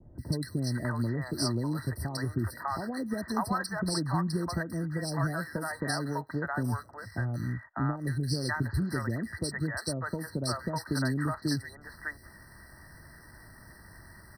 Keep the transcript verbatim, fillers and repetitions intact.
Co-cam of Melissa Elaine Photography. I want to definitely talk to some other D J partners that I have, folks that I work with, and um, not necessarily compete against, but just uh, folks that I trust in the industry.